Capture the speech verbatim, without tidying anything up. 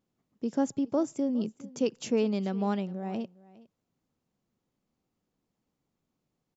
Because people still need to take train in the morning, right?